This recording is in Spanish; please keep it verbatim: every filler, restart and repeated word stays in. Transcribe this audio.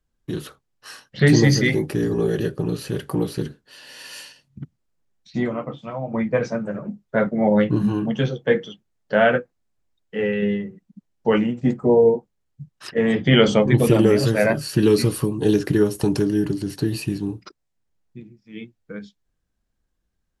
Curioso. Sí, Sí, no sí, es alguien sí. que uno debería conocer, conocer. Sí, una persona como muy interesante, ¿no? O sea, como en Ujú. muchos aspectos, militar, eh, político, eh, Un filosófico también, o sea, filósofo, era, es sí, filósofo. Él escribe bastantes libros de estoicismo. sí, sí, sí. Entonces,